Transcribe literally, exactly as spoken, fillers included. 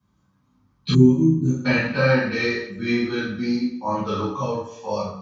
Through the entire day, we will be on the lookout for